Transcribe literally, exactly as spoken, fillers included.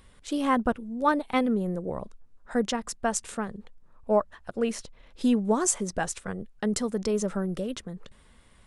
She had but one enemy in the world, her Jack's best friend. Or, at least, he was his best friend until the days of her engagement.